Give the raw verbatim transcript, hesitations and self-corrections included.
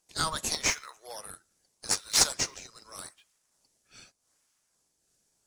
allocation of water is an essential human right.